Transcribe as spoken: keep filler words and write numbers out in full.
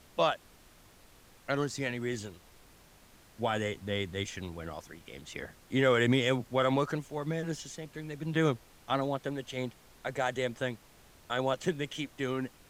But I don't see any reason why they, they, they shouldn't win all three games here. You know what I mean? And what I'm looking for, man, is the same thing they've been doing. I don't want them to change a goddamn thing. I want them to keep doing